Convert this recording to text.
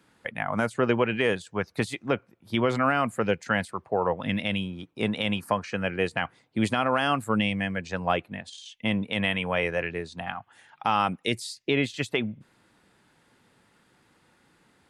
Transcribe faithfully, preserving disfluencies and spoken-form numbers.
right now, and that's really what it is. With because look, he wasn't around for the transfer portal in any in any function that it is now. He was not around for name, image, and likeness in in any way that it is now. Um, it's it is just a